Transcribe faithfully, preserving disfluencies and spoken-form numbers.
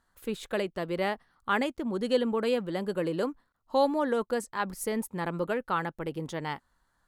ஃபிஷ்களைத் தவிர அனைத்து முதுகெலும்புடைய விலங்குகளிலும் homologous abducens நரம்புகள் காணப்படுகின்றன.